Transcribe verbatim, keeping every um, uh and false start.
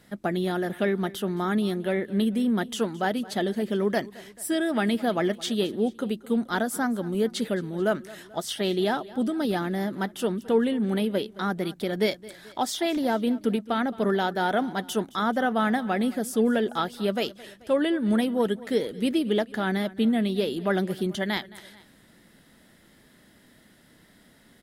பணியாளர்கள் மற்றும் மானியங்கள், நிதி மற்றும் வரி சலுகைகளுடன் சிறு வணிக வளர்ச்சியை ஊக்குவிக்கும் அரசாங்க முயற்சிகள் மூலம் ஆஸ்திரேலியா புதுமையான மற்றும் தொழில் முனைவை ஆதரிக்கிறது. ஆஸ்திரேலியாவின் துடிப்பான பொருளாதாரம் மற்றும் ஆதரவான வணிக சூழல் ஆகியவை தொழில் முனைவோருக்கு விதிவிலக்கான பின்னணியை வழங்குகின்றன.